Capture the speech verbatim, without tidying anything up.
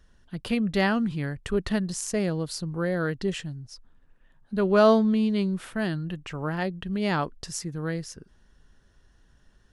I came down here to attend a sale of some rare editions, and a well-meaning friend dragged me out to see the races.